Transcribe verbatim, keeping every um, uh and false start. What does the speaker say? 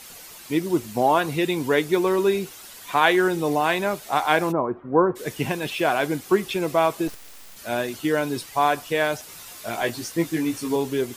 maybe with Vaughn hitting regularly higher in the lineup. I, I don't know. It's worth, again, a shot. I've been preaching about this uh, here on this podcast. Uh, I just think there needs a little bit of a